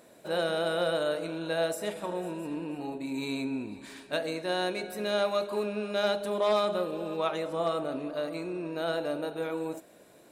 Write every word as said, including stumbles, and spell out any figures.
إلا سحر مبين أإذا متنا وكنا ترابا وعظاما أإنا لمبعوث